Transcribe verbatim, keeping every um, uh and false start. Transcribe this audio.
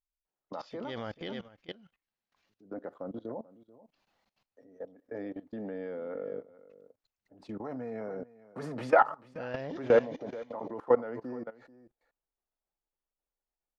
Maquille, Maquille. C'était d'un quatre-vingt-douze euros. Et, et je dis, mais. Euh, elle me dit, ouais, mais. Euh, vous êtes bizarre. Ouais. En plus, j'avais mon compte anglophone avec les.